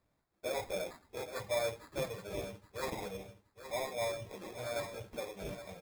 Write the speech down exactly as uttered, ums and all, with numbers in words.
Delta, Delta five, seven million, radio, online, internet, television.